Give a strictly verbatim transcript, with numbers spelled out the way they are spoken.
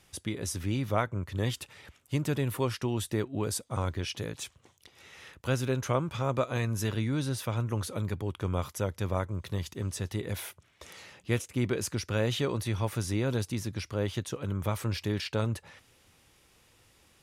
das B S W-Wagenknecht, hinter den Vorstoß der U S A gestellt. Präsident Trump habe ein seriöses Verhandlungsangebot gemacht, sagte Wagenknecht im Z D F. Jetzt gebe es Gespräche und sie hoffe sehr, dass diese Gespräche zu einem Waffenstillstand